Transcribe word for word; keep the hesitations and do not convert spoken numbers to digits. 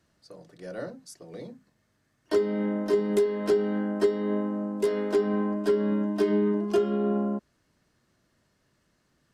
So all together, slowly.